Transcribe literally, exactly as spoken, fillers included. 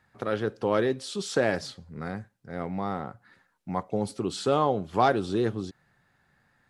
trajetória de sucesso, né? É uma, uma construção, vários erros